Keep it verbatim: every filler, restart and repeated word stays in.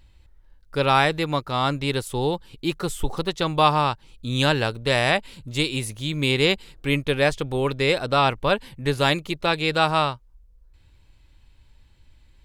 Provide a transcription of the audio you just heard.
कराए दे मकानै दी रसोऽ इक सुखद चंभा हा, इ'यां लगदा ऐ जे इसगी मेरे पिंटरैस्ट बोर्ड दे आधार पर डिजाइन कीता गेदा हा!